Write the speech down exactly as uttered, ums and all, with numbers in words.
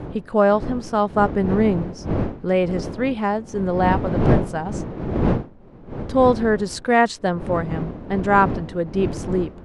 He coiled himself up in rings, laid his three heads in the lap of the princess, told her to scratch them for him, and dropped into a deep sleep.